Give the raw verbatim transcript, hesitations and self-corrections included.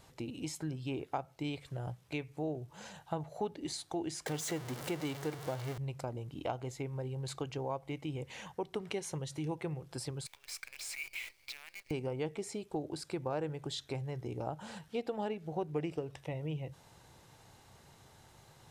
इसलिए आप देखना कि वो हम खुद इसको इस घर से धक्के देकर बाहर निकालेंगी। आगे से मरियम इसको जवाब देती है, और तुम क्या समझती हो कि मुर्तसिम इसको इस घर से जाने देगा या किसी को उसके बारे में कुछ कहने देगा? ये तुम्हारी बहुत बड़ी गलतफहमी है।